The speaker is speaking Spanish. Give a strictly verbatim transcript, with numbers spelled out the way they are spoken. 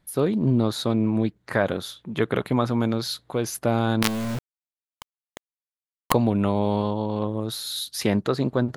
Soy, no son muy caros. Yo creo que más o menos cuestan como unos ciento cincuenta